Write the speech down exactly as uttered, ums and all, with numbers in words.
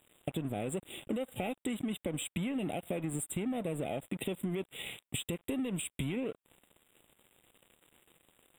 Art und Weise. Und da fragte ich mich beim Spielen, und auch weil dieses Thema da so aufgegriffen wird, steckt in dem Spiel